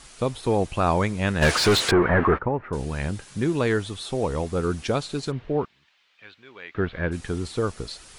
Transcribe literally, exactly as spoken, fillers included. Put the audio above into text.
subsoil plowing and access to agricultural land, new layers of soil that are just as important as new acres added to the surface.